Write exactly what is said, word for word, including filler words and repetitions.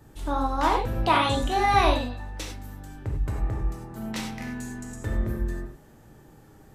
For tiger.